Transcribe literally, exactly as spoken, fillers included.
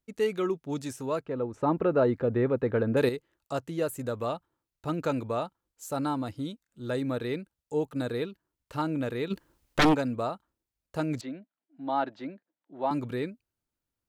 ಮೈತೈಗಳು ಪೂಜಿಸುವ ಕೆಲವು ಸಾಂಪ್ರದಾಯಿಕ ದೇವತೆಗಳೆಂದರೆ ಅತಿಯಾ ಸಿದಬಾ, ಪಖಂಗ್ಬಾ, ಸನಾಮಹಿ, ಲೈಮರೇನ್, ಓಕ್ನರೇಲ್, ಥಾಂಗ್ನರೇಲ್, ಪಂಗನ್ಬಾ, ಥಂಗ್ಜಿಂಗ್, ಮಾರ್ಜಿಂಗ್, ವಾಂಗ್ಬ್ರೇನ್